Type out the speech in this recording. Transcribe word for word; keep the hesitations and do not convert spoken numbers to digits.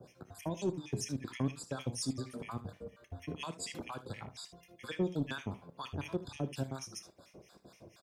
Follow me into the current style season of Amen, an Odyssey podcast, available now on Apple Podcasts,